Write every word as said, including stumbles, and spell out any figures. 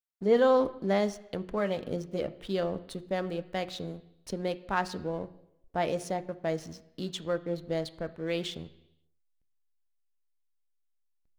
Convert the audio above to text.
Little less important is the appeal to family affection to make possible by its sacrifices each worker's best preparation.